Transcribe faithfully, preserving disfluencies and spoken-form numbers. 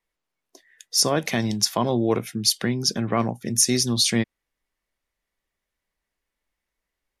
Side canyons funnel water from springs and runoff in seasonal streams.